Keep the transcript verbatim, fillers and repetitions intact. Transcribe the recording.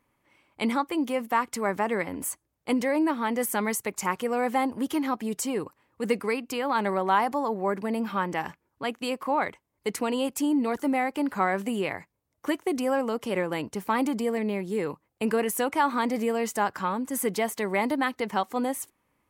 and helping give back to our veterans. And during the Honda Summer Spectacular event, we can help you too, with a great deal on a reliable award-winning Honda, like the Accord, the twenty eighteen North American Car of the Year. Click the dealer locator link to find a dealer near you and go to socal honda dealers dot com to suggest a random act of helpfulness